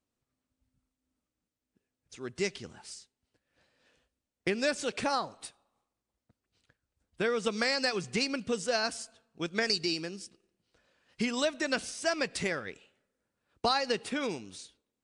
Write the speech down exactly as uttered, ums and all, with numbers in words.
It's ridiculous. In this account, there was a man that was demon-possessed with many demons. He lived in a cemetery by the tombs.